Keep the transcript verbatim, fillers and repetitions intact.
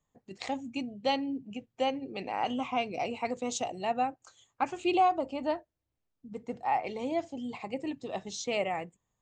بتخاف جدا جدا من اقل حاجه، اي حاجه فيها شقلبه. عارفه في لعبه كده بتبقى اللي هي في الحاجات اللي بتبقى في الشارع دي،